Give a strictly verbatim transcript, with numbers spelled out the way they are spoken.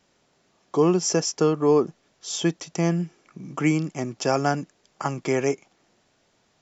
Gloucester Road Swettenham Green and Jalan Anggerek